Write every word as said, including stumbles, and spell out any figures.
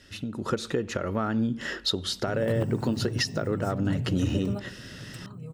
Dnešní kuchařské čarování jsou staré, dokonce i starodávné knihy.